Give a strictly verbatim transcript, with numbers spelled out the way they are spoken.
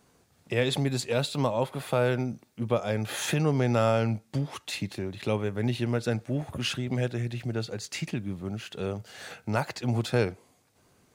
Er ist mir das erste Mal aufgefallen über einen phänomenalen Buchtitel. Ich glaube, wenn ich jemals ein Buch geschrieben hätte, hätte ich mir das als Titel gewünscht. Äh, Nackt im Hotel.